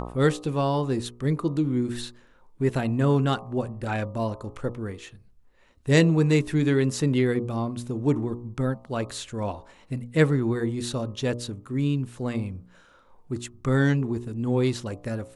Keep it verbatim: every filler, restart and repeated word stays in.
First of all, they sprinkled the roofs with I know not what diabolical preparation. Then, when they threw their incendiary bombs, the woodwork burnt like straw, and everywhere you saw jets of green flame, which burned with a noise like that of